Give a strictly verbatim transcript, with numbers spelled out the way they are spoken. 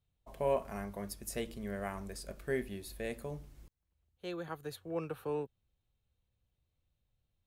And I'm going to be taking you around this approved use vehicle. Here we have this wonderful